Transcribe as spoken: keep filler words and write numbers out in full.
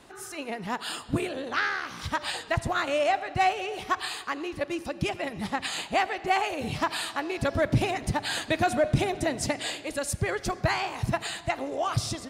sin, we lie. That's why every day I need to be forgiven. Every day I need to repent, because repentance is a spiritual bath that washes